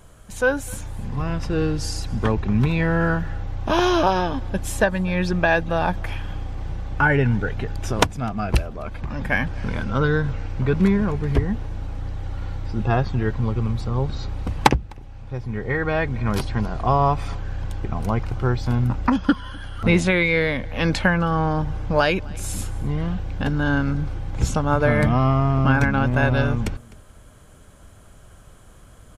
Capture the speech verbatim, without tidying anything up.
Glasses. Glasses. Broken mirror. Oh, that's seven years of bad luck. I didn't break it, so it's not my bad luck. Okay. We got another good mirror over here. So the passenger can look at themselves. Passenger airbag, you can always turn that off if you don't like the person. These are your internal lights. Yeah. And then some other, um, I don't know what yeah. that is.